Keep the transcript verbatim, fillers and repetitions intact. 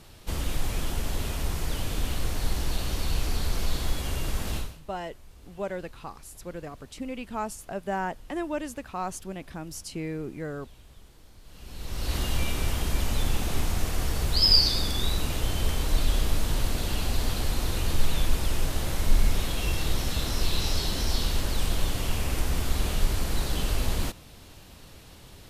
But what are the costs? What are the opportunity costs of that? And then what is the cost when it comes to your